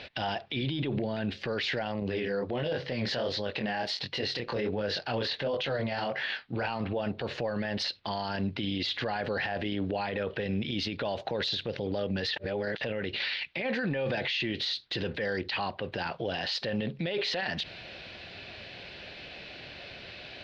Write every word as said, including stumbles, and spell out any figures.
uh, eighty to one first round leader. One of the things I was looking at statistically was I was filtering out round one performance on these driver heavy, wide open, easy golf courses with a low miss failure penalty. Andrew Novak shoots to the very top of that list, and it makes sense.